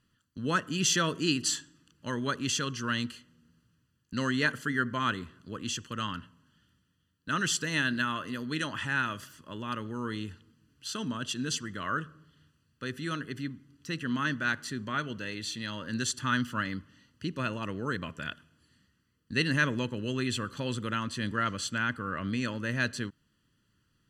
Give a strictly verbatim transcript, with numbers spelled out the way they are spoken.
what ye shall eat or what ye shall drink, nor yet for your body what ye shall put on. Now understand, now, you know, we don't have a lot of worry so much in this regard, but if you if you take your mind back to Bible days, you know, in this time frame, people had a lot of worry about that. They didn't have a local Woolies or Kohl's to go down to and grab a snack or a meal. They had to